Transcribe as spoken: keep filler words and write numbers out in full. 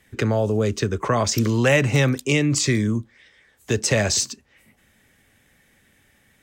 took him all the way to the cross. He led him into the test.